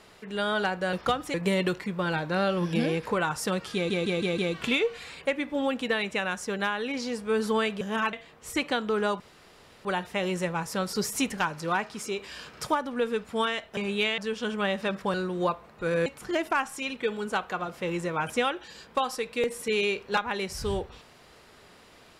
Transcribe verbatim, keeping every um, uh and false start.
Là-dedans, comme c'est un document là-dedans, ou une collation qui est inclus. Et puis pour les gens qui sont dans l'international, ils ont juste besoin de cinquante dollars pour la faire réservation sur le site radio qui c'est w w w point rien du changement f m point l o a p. C'est très facile que les gens soient capables de faire réservation parce que c'est la palais sur